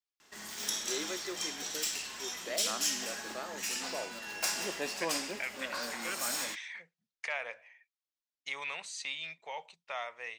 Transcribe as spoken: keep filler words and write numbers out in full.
E aí vai ser o que? Do dez? Tá, ou testou ainda? Cara, eu não sei em qual que tá, velho.